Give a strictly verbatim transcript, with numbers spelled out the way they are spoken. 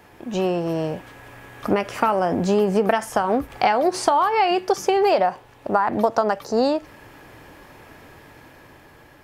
de... como é que fala? De vibração. É um só e aí tu se vira. Vai botando aqui.